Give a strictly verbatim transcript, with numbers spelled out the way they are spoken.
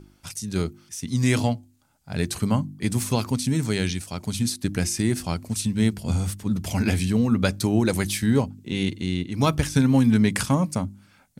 partie de, c'est inhérent à l'être humain. Et donc, il faudra continuer de voyager, il faudra continuer de se déplacer, il faudra continuer de prendre l'avion, le bateau, la voiture. Et, et, et moi, personnellement, une de mes craintes,